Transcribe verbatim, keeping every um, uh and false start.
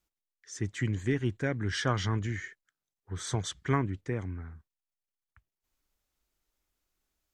C'est une véritable charge indue, au sens plein du terme.